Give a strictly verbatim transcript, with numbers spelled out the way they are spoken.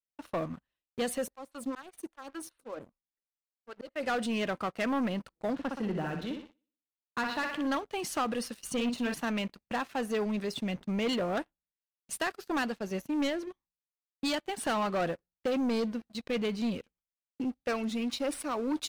forma. E as respostas mais citadas foram: poder pegar o dinheiro a qualquer momento com facilidade, achar que não tem sobra o suficiente no orçamento para fazer um investimento melhor, estar acostumado a fazer assim mesmo, e atenção agora, ter medo de perder dinheiro. Então, gente, essa última